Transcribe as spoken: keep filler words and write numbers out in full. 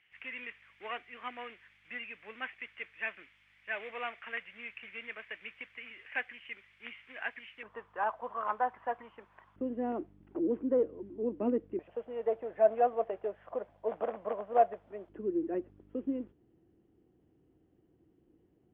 емес, оған ұйғамауын беруге болмас бет деп жаздым. Жаңа о баланың қалай дүниеге келгеніне бастап мектепте с отличием, институттың отличием деп жаңа қозғағанда с отличием. Сол жаңа осындай ол бал еді деп. Сосын енді әйтеуір жанұялы болды, әйтеуір шүкір, ол бір бір қызы бар деп мен түгел енді айтып. Сосын енді